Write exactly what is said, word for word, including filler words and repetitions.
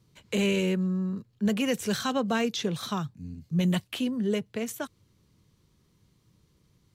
נגיד, אצלך בבית שלך, מנקים לפסח?